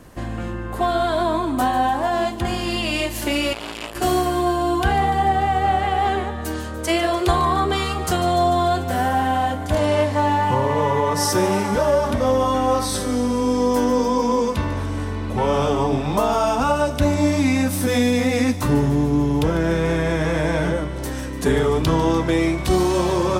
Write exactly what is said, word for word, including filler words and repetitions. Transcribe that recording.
Quão magnífico é teu nome em toda a terra, ó Senhor nosso. Quão magnífico é teu nome em toda